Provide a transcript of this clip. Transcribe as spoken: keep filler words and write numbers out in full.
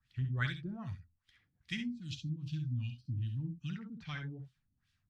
he'd write it down. These are some of his notes that he wrote under the title